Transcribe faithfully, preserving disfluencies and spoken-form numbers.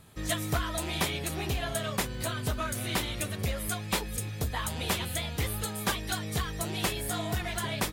Just follow me, cause we need a little controversy, cause it feels so empty without me. I said this looks like a job for me, so everybody